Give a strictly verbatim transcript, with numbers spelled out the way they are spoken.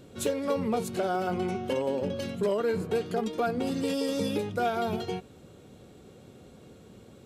No más canto flores de campanillita.